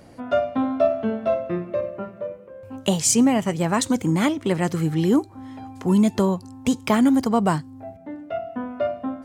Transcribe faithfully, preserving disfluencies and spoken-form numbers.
Ε, σήμερα θα διαβάσουμε την άλλη πλευρά του βιβλίου, που είναι το «Τι κάνω με τον μπαμπά».